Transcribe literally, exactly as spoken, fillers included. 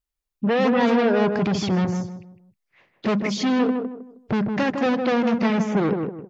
号外をお送りします。特集、物価高騰に対する